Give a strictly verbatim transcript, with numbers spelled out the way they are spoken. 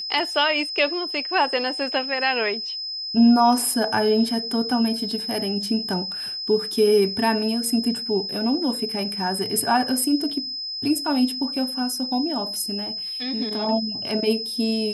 É só isso que eu consigo fazer na sexta-feira à noite. Nossa, a gente é totalmente diferente, então. Porque, pra mim, eu sinto, tipo, eu não vou ficar em casa. Eu, ah, eu sinto que, principalmente porque eu faço home office, né? Uhum. Então, é meio que